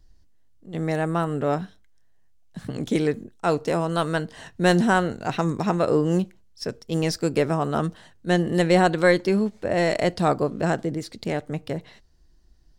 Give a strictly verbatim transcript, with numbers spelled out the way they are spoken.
numera man då, kille outade honom, men, men han, han, han var ung, så att ingen skugga över honom. Men när vi hade varit ihop ett tag och vi hade diskuterat mycket,